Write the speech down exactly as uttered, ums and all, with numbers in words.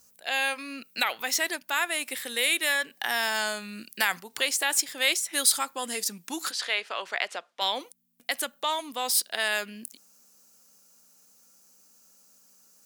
Um, nou, wij zijn een paar weken geleden um, naar een boekpresentatie geweest. Wil Schakman heeft een boek geschreven over Etta Palm. Etta Palm was... Um,